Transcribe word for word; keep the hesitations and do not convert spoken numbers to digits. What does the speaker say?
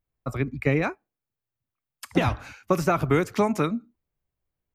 staat er in IKEA. Ja. Nou, wat is daar gebeurd? Klanten